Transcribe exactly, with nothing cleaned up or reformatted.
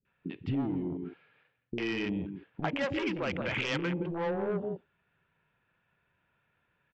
do in, I guess he's like the Hammond role.